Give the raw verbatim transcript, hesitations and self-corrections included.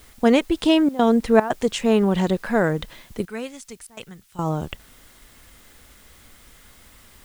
When it became known throughout the train what had occurred, the greatest excitement followed.